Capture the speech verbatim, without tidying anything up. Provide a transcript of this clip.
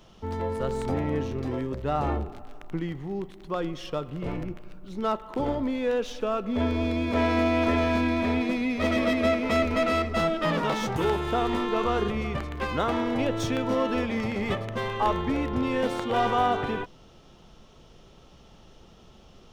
Заснеженную даль плывут твои шаги, знакомые шаги. Да что там говорит, нам нечего делить, обиднее слова ты